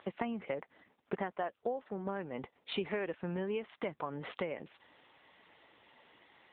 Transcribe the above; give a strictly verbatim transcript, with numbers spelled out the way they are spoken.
had fainted, but at that awful moment she heard a familiar step on the stairs.